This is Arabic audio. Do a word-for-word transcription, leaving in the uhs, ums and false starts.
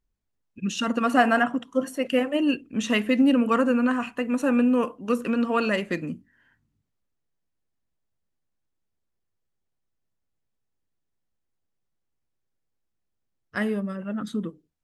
مش شرط مثلا ان انا اخد كورس كامل مش هيفيدني، لمجرد ان انا هحتاج مثلا منه جزء منه هو اللي هيفيدني. ايوه، ما ده انا اقصده.